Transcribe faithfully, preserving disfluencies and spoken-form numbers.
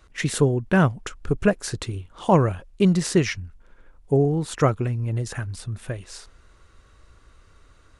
She saw doubt, perplexity, horror, indecision, all struggling in his handsome face.